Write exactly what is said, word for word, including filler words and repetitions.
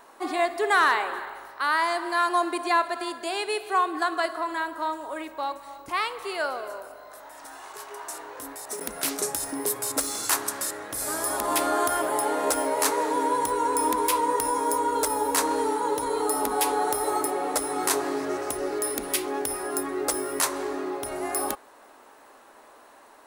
Here tonight, I am Ngangom Vidyapati Devi from Lambai Khong Nang Khong Uripok. Thank you.